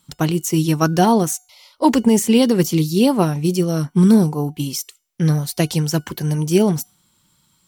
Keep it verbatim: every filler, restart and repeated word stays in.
В полиции Ева Даллас, опытный следователь Ева, видела много убийств, но с таким запутанным делом